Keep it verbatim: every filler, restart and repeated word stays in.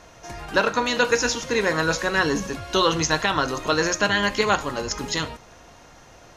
Les recomiendo que se suscriban a los canales de todos mis nakamas, los cuales estarán aquí abajo en la descripción.